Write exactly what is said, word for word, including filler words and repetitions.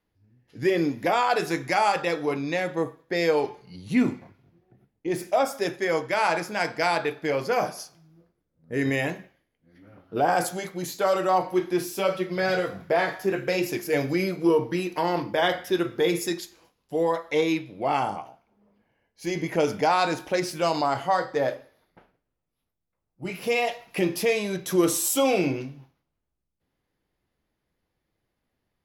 then God is a God that will never fail you. It's us that fail God. It's not God that fails us. Amen. Amen. Last week, we started off with this subject matter, back to the basics, and we will be on back to the basics for a while. See, because God has placed it on my heart that we can't continue to assume